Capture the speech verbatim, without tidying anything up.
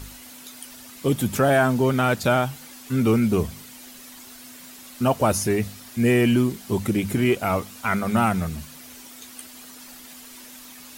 Otu triangle na-acha ndụ ndụ nọkwasị n'elu okirikiri anụnụ anụnụ.